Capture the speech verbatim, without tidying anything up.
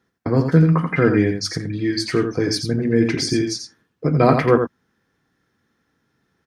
Hamilton quaternions can be used to replace many matrices, but not to represent